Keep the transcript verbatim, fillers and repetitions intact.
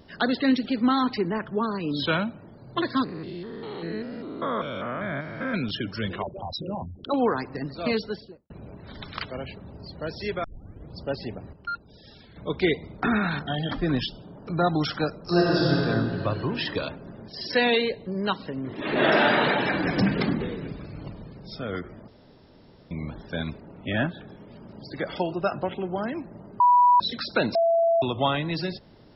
I was going to give Martin that wine. So? Well, I can't... Friends who drink, I'll pass it on. Oh, all right, then. So. Here's the slip. Спасибо. Спасибо. Okay, I have finished. Babushka, let us return. Babushka? Say nothing. So, then, yes? To get hold of that bottle of wine? It's expensive bottle of wine, is it?